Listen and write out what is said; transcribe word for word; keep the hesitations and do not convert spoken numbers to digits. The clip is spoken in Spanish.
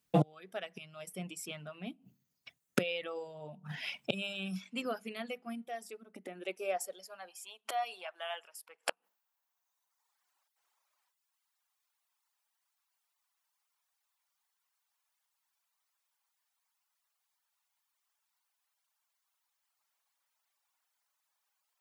voy para que no estén diciéndome. Pero, eh, digo, a final de cuentas, yo creo que tendré que hacerles una visita y hablar al respecto.